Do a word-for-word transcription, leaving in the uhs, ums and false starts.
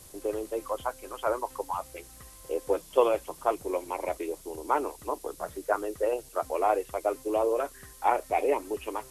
Evidentemente hay cosas que no sabemos cómo hacen eh, pues todos estos cálculos más rápidos que un humano, ¿no? Pues básicamente es extrapolar esa calculadora a tareas mucho más